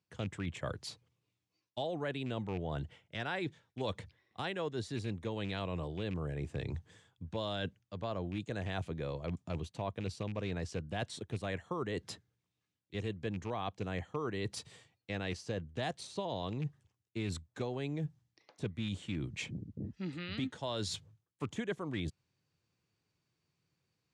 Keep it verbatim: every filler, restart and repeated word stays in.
country charts. Already number one. And I, look, I know this isn't going out on a limb or anything, but about a week and a half ago, I, I was talking to somebody and I said, that's because I had heard it. It had been dropped and I heard it. And I said, that song is going to be huge mm-hmm. because for two different reasons.